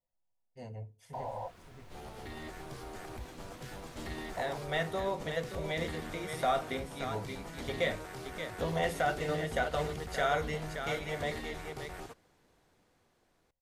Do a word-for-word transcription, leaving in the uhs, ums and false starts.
हम्म हम्म। अ, मैं तो मैं तो मेरी छुट्टी सात दिन की होगी। ठीक है। तो मैं सात दिनों में चाहता हूँ कि चार दिन के लिए मैं